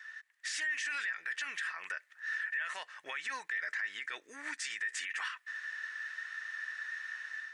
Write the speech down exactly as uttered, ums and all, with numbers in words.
先吃了两个正常的，然后我又给了他一个乌鸡的鸡爪。